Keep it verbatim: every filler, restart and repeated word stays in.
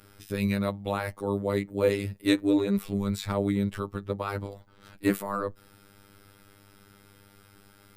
thing in a black or white way. It will influence how we interpret the Bible. If our